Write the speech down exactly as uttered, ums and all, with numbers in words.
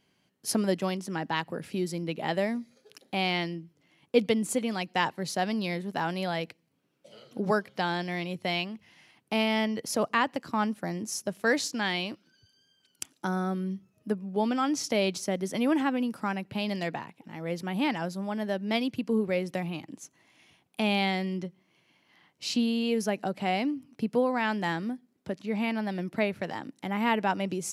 some of the joints in my back were fusing together. And it'd been sitting like that for seven years without any, like, work done or anything. And so at the conference, the first night, um, the woman on stage said, does anyone have any chronic pain in their back? And I raised my hand. I was one of the many people who raised their hands. And she was like, okay, people around them, put your hand on them and pray for them. And I had about maybe